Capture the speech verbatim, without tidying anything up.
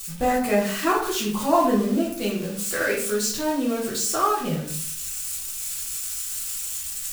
Becca, how could you call him a nickname the very first time you ever saw him?